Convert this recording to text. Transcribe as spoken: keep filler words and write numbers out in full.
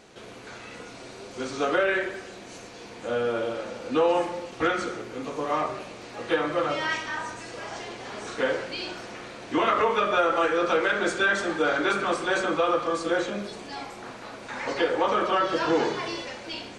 This is a very uh, known principle in the Quran. Okay, I'm gonna. May I ask you a question? Okay. You want to prove that, the, that I made mistakes in, the, in this translation and the other translation? No. Okay, what are you trying to prove?